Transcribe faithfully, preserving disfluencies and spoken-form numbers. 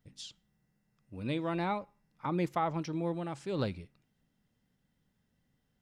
It's when they run out, I'll make five hundred more when I feel like it.